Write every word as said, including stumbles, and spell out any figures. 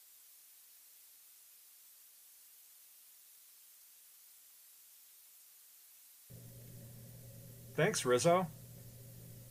Thanks, Rizzo.